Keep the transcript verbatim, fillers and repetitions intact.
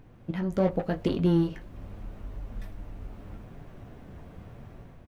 ทำตัวปกติดี